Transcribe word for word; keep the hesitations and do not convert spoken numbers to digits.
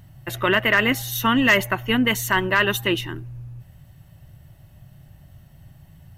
Las colaterales son la estación de San Galo Station.